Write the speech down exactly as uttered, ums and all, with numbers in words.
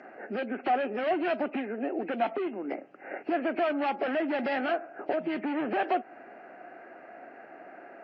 Δεν τους παρέχει όχι να ποτίζουνε, ούτε να πίνουνε. Και αυτό τώρα μου απολέγει εμένα ότι επειδή δεν